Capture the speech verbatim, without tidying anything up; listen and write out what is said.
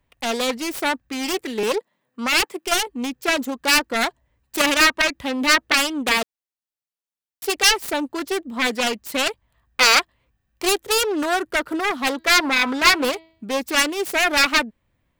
allergy सँ पीड़ित लेल माथ के नीचा झुका क चेहरा पर ठंडा पानी डाल कोशिका संकुचित भ जाइत छै आ कृत्रिम नोर कखनो हल्का मामला में बेचैनी सँ राहत